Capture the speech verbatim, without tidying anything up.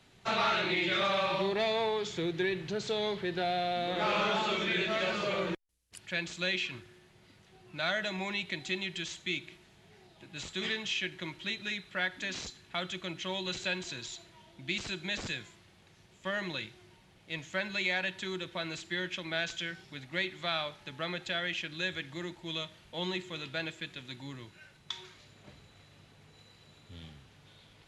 Gurau Sudridha Sohida. Translation. Narada Muni continued to speak that the students should completely practice how to control the senses, be submissive, firmly, in friendly attitude upon the spiritual master. With great vow, the brahmachari should live at Gurukula only for the benefit of the Guru.